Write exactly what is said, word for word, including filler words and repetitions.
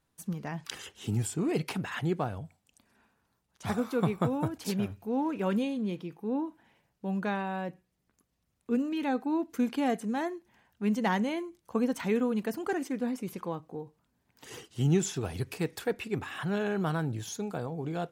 맞습니다. 이 뉴스 왜 이렇게 많이 봐요? 자극적이고 재밌고 연예인 얘기고 뭔가 은밀하고 불쾌하지만 왠지 나는 거기서 자유로우니까 손가락질도 할 수 있을 것 같고. 이 뉴스가 이렇게 트래픽이 많을 만한 뉴스인가요? 우리가